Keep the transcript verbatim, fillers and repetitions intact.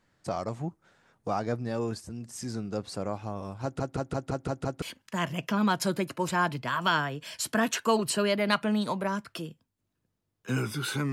تعرفه. وعجبني قوي السيزون ده بصراحة. حتى حتى حتى حتى حتى حتى ta reklama, co teď pořád dávají, s pračkou, co jede na plný obrátky. Tu jsem